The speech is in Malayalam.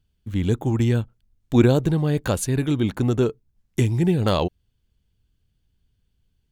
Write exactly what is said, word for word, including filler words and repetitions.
വിലകൂടിയ പുരാതനമായ കസേരകൾ വിൽക്കുന്നത് എങ്ങനെയാണാവോ?